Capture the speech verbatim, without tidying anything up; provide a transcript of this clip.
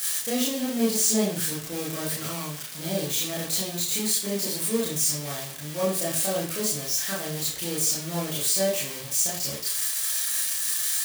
Vision had made a sling for a poor broken arm, and here she had obtained two splinters of wood in some way, and one of their fellow prisoners, having, it appeared, some knowledge of surgery, had set it.